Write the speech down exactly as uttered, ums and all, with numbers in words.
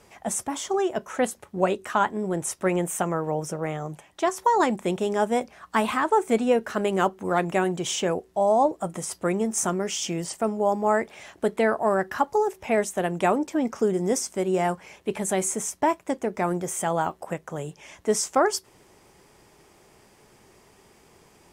especially a crisp white cotton when spring and summer rolls around. Just while I'm thinking of it, I have a video coming up where I'm going to show all of the spring and summer shoes from Walmart, but there are a couple of pairs that I'm going to include in this video because I suspect that they're going to sell out quickly. This first